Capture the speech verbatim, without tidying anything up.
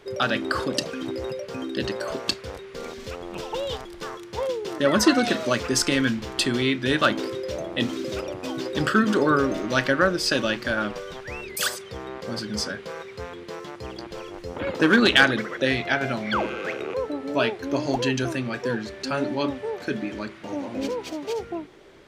Ah, der Kut. Der Kut. Yeah, once you look at like this game and two E, they like in improved, or like I'd rather say like uh, what was I gonna say? They really added. They added on like the whole Jinjo thing. Like there's tons. Well, could be like well, the whole